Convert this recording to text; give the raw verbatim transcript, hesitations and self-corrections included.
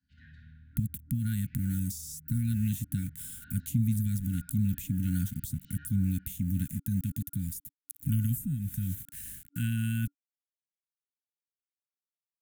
Podpora je pro nás stále důležitá a čím víc vás bude, tím lepší bude náš obsah a tím lepší bude i tento podcast. No doufám to. Uh,